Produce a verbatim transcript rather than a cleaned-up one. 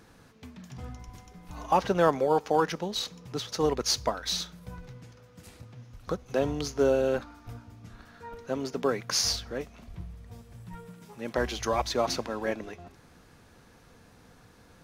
Often there are more forageables. This one's a little bit sparse. But them's the them's the breaks, right? The Empire just drops you off somewhere randomly.